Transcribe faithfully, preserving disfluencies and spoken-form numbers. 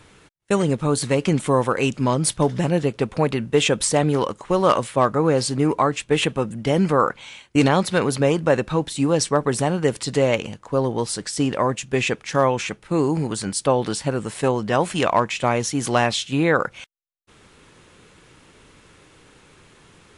Filling a post vacant for over eight months, Pope Benedict appointed Bishop Samuel Aquila of Fargo as the new Archbishop of Denver. The announcement was made by the Pope's U S representative today. Aquila will succeed Archbishop Charles Chaput, who was installed as head of the Philadelphia Archdiocese last year.